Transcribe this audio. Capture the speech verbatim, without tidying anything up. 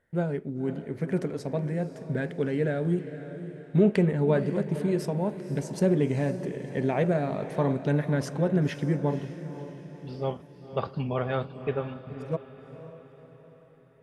بقى وال- وفكره الاصابات ديت بقت قليله قوي. ممكن هو دلوقتي في اصابات بس بسبب الاجهاد، اللعيبه اتفرمت لان احنا سكوادنا مش كبير برضه. بالظبط، ضغط المباريات وكده. بالظبط.